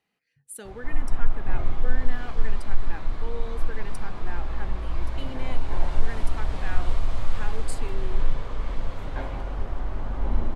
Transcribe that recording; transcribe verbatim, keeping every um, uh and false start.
So we're going to talk about burnout, we're going to talk about goals, we're going to talk about how to maintain it, we're going to talk about how to